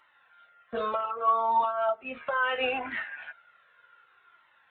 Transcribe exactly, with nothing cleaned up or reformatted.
Tomorrow I'll be fighting.